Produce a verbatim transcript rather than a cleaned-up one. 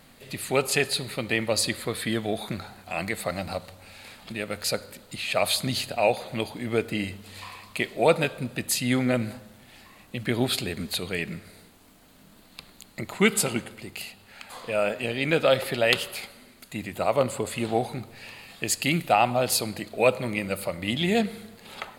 Die Fortsetzung von dem, was ich vor vier Wochen angefangen habe. Und ich habe gesagt, ich schaffe es nicht, auch noch über die geordneten Beziehungen im Berufsleben zu reden. Ein kurzer Rückblick. Ihr erinnert euch vielleicht, die, die da waren vor vier Wochen, es ging damals um die Ordnung in der Familie